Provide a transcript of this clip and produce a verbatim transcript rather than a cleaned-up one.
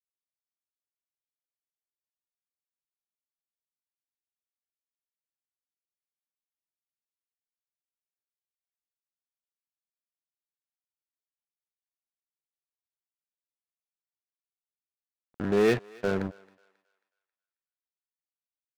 Nee, ähm.